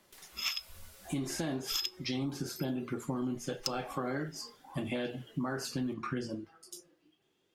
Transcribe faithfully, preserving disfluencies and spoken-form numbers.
Incensed, James suspended performance at Blackfriars and had Marston imprisoned.